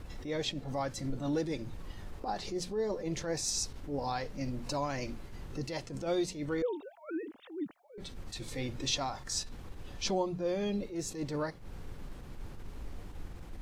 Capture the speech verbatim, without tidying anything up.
The ocean provides him with a living, but his real interests lie in dying, the death of those he re- to feed the sharks. Sean Byrne is the direct